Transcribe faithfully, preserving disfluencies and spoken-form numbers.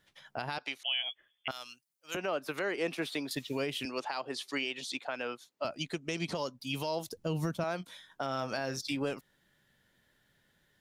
uh, happy for him. Um, but no, it's a very interesting situation with how his free agency kind of, uh, you could maybe call it devolved over time, um, as he went